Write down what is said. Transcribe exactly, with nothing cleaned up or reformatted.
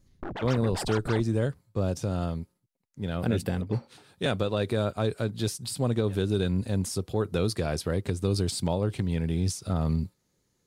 going a little stir crazy there, but um, you know, understandable. Yeah, but like uh, I, I just just want to go visit and and support those guys, right? Because those are smaller communities. Um,